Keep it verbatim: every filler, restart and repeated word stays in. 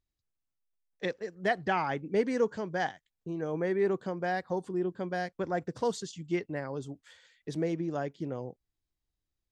it, it, that died. Maybe it'll come back. You know, maybe it'll come back. Hopefully it'll come back. But like the closest you get now is, is maybe like, you know,